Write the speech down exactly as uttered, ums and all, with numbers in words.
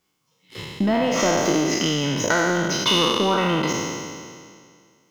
Many subsidy schemes are linked to reporting and